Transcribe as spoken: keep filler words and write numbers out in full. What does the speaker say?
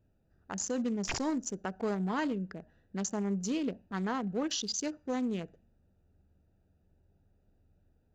Особенно Солнце такое маленькое, на самом деле она больше всех планет.